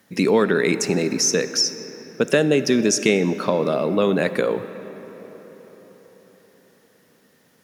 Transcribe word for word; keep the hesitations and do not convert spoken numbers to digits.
The Order eighteen eighty-six. But then they do this game called uh, Lone Echo.